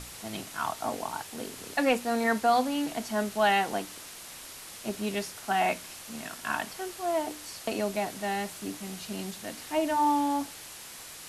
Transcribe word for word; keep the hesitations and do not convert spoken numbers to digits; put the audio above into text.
thinning out a lot lately. Okay, so when you're building a template, like if you just click, you know, add template, you'll get this. You can change the title.